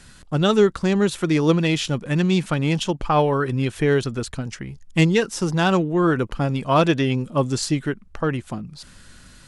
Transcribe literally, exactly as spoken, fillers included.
Another clamors for the elimination of enemy financial power in the affairs of this country, and yet says not a word upon the auditing of the secret party funds.